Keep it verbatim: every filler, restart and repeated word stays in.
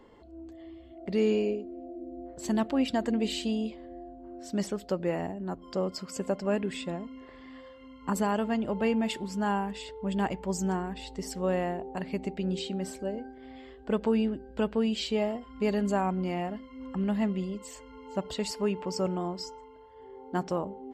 kdy se napojíš na ten vyšší smysl v tobě, na to, co chce ta tvoje duše a zároveň obejmeš, uznáš, možná i poznáš ty svoje archetypy nižší mysli, propojí, propojíš je v jeden záměr a mnohem víc zapřeš svoji pozornost na to,